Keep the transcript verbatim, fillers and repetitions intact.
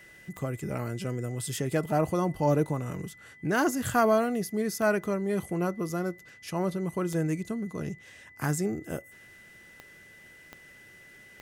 کاری که دارم انجام میدم واسه شرکت قرار خودم پاره کنم امروز. نه از این خبرا نیست. میری سر کار، میای خونت با زنت شامتو میخوری، زندگیتو میکنی. از این